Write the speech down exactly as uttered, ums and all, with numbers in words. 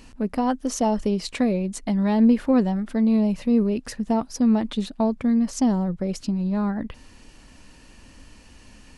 We caught the southeast trades, and ran before them for nearly three weeks without so much as altering a sail or bracing a yard.